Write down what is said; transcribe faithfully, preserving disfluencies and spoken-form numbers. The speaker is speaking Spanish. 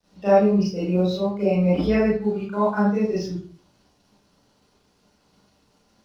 tal y misterioso que emergía del público antes de su